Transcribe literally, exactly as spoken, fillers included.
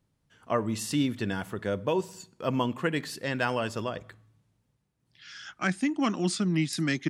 are received in Africa, both among critics and allies alike? I think one also needs to make a